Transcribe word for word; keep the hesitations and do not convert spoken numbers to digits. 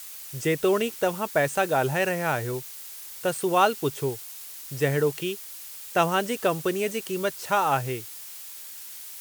जेतोणीकि तव्हां पैसा ॻाल्हाए रहिया आहियो, त सुवालु पुछो जहिड़ोकि 'तव्हां जी कम्पनीअ जी क़ीमत छा आहे?'